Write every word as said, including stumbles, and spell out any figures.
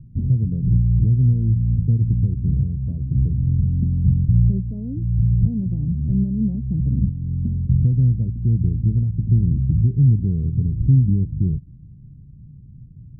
Cover letter, resume, certification, and qualifications. There's Boeing, Amazon, and many more companies. Programs like SkillBridge give an opportunity to get in the door and improve your skills.